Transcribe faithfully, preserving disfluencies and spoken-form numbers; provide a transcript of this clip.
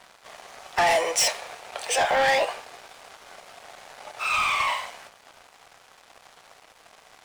And is that alright?